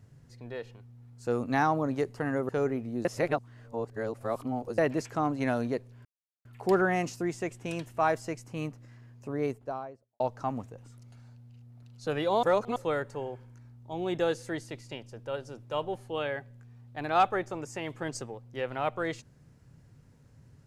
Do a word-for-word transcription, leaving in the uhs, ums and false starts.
condition. So now I'm going to get turn it over to Cody to use this signal. This comes, you know, you get quarter inch, three sixteenths, five sixteenths, three eighths dies, all come with this. So the only flare tool only does three sixteenths. It does a double flare, and it operates on the same principle. You have an operation